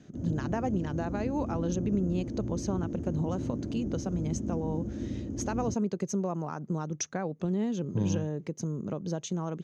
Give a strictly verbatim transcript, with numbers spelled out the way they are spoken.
Nadávať mi nadávajú, ale že by mi niekto posielal napríklad holé fotky, to sa mi nestalo. Stávalo sa mi to, keď som bola mlad, mladučka úplne, že, mm. že keď som rob, začínala robiť